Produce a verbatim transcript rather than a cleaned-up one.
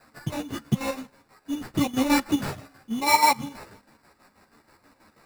instrumentos novos